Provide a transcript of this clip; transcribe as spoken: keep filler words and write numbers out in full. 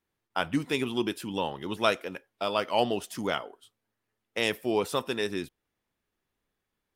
I do think it was a little bit too long. It was like an uh, like almost two hours, and for something that is